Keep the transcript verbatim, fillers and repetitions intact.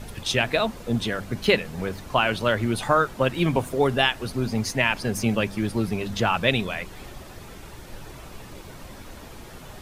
Pacheco and Jerick McKinnon. With Clyde-Helaire, he was hurt, but even before that was losing snaps, and it seemed like he was losing his job anyway.